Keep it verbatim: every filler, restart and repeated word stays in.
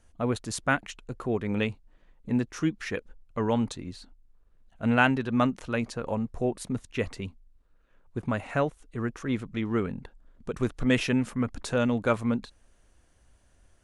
I was dispatched accordingly in the troop ship Orontes, and landed a month later on Portsmouth jetty, with my health irretrievably ruined, but with permission from a paternal government